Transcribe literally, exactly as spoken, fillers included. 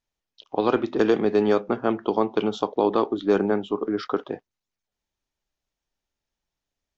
Алар бит әле мәдәниятны һәм туган телне саклауда үзләреннән зур өлеш кертә.